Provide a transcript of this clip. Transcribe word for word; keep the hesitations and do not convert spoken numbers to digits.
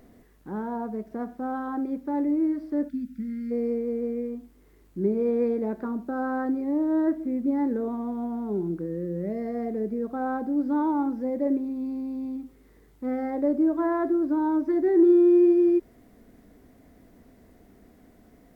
Avec sa femme, il fallut se quitter, mais la campagne fut bien longue, elle dura douze ans et demi, elle dura douze ans et demi.